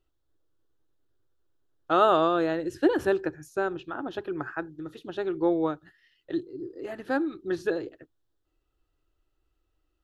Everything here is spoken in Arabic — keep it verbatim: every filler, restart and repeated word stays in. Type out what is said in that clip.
اه اه يعني اسفلها سالكه، تحسها مش معاها مشاكل مع حد، مفيش مشاكل جوه ال- ال- يعني فاهم، مش زي